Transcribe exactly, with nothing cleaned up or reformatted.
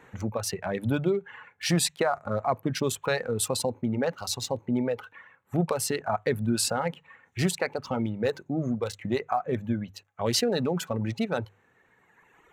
vous passez à f deux point deux, jusqu'à, euh, à peu de choses près, euh, soixante millimètres, à soixante millimètres, vous passez à f deux point cinq, jusqu'à quatre-vingts millimètres, où vous basculez à f deux point huit. Alors ici, on est donc sur un objectif